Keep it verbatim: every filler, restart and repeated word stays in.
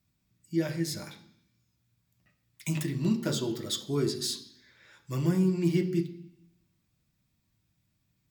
e a rezar. Entre muitas outras coisas, mamãe me repetiu